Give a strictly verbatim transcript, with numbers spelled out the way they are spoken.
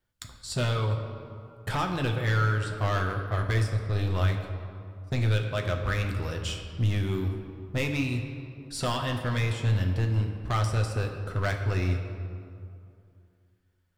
So cognitive errors are, are basically like, think of it like a brain glitch. You maybe saw information and didn't process it correctly